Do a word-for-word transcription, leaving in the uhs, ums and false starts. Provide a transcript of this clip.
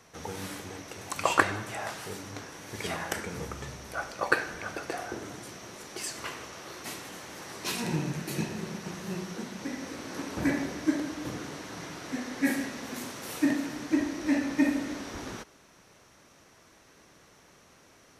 I'm going to make it. Okay, yeah. And we can yeah. take a look. Not, okay, not to tell. Just...